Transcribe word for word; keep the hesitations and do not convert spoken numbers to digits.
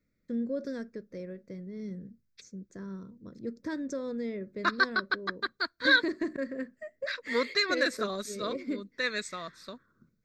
중고등학교 때 이럴 때는 진짜 막 육탄전을 맨날 하고 뭐 때문에 싸웠어? 그랬었지. 뭐 때문에 싸웠어?